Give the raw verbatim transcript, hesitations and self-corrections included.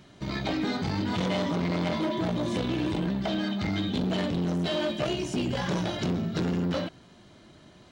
Felicidad.